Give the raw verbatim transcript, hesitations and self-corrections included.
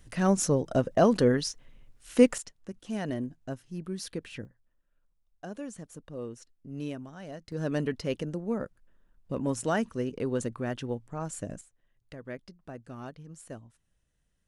Council of Elders fixed the canon of Hebrew Scripture. Others have supposed Nehemiah to have undertaken the work, but most likely it was a gradual process directed by God himself.